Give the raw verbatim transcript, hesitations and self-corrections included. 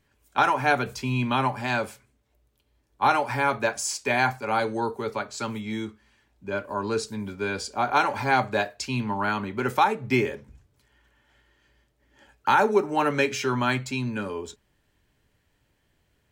I don't have a team. I don't have, I don't have that staff that I work with like some of you that are listening to this. I, I don't have that team around me. But if I did, I would want to make sure my team knows